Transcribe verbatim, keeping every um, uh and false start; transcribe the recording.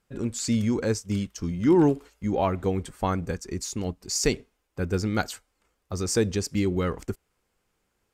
and see U S D to euro, you are going to find that it's not the same. That doesn't matter. As I said, just be aware of the